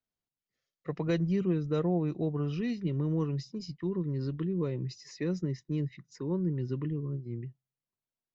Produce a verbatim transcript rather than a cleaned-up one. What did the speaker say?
Пропагандируя здоровый образ жизни, мы можем снизить уровни заболеваемости, связанные с неинфекционными заболеваниями.